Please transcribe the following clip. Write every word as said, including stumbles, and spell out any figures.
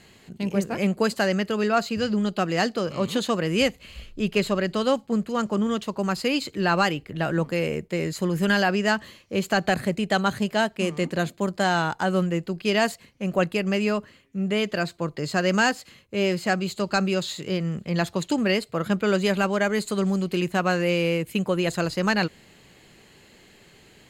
¿Encuesta? encuesta de Metro Bilbao ha sido de un notable alto, uh-huh. ocho sobre diez, y que sobre todo puntúan con un ocho coma seis la Baric, la, lo que te soluciona la vida, esta tarjetita mágica que uh-huh. te transporta a donde tú quieras en cualquier medio de transportes. Además, eh, se han visto cambios en, en las costumbres. Por ejemplo, los días laborables todo el mundo utilizaba de cinco días a la semana.